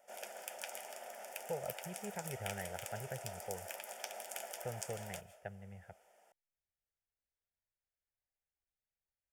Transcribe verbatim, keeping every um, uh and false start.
โอ้พี่พี่พักอยู่แถวไหนล่ะครับตอนที่ไปสิงคโปร์โซนโซนไหนจำได้ไหมครับ